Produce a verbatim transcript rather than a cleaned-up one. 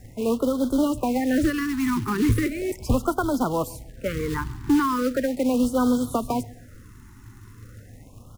Yo creo que tú hasta ganas se le debieron con él. Se vos costa máis a vos. Que ela. No, eu creo que necesitamos os papás